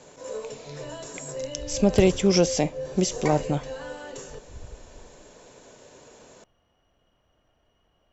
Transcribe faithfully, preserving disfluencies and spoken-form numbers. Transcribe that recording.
смотреть ужасы бесплатно